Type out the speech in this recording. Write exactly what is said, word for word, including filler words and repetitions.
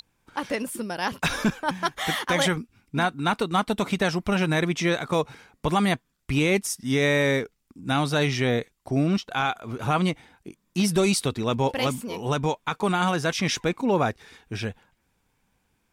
A ten smrad. Takže na, na, to, na toto chytáš úplne že nervy, čiže ako podľa mňa piec je naozaj že kunšt a hlavne ísť do istoty, lebo, lebo, lebo ako náhle začneš špekulovať, že